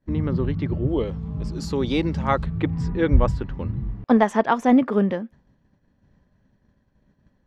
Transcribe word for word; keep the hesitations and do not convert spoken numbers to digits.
Nicht mehr so richtig Ruhe. Es ist so, jeden Tag gibt es irgendwas zu tun. Und das hat auch seine Gründe.